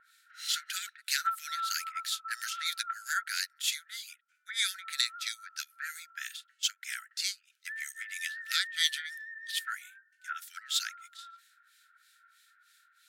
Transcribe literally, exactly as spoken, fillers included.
So talk to California Psychics and receive the career guidance you need. We only connect you with the very best, so guarantee if your reading isn't life-changing, it's free. California Psychics.